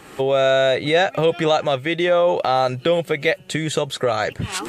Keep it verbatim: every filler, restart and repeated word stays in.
So uh, yeah, hope you like my video and don't forget to subscribe.